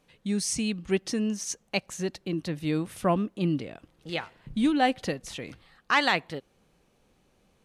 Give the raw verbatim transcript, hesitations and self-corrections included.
you see Britain's exit interview from India. Yeah. You liked it, Sri. I liked it.